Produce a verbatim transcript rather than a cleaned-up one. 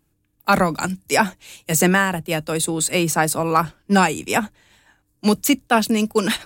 arroganttia ja se määrätietoisuus ei saisi olla naivia. Mutta sitten taas niin kun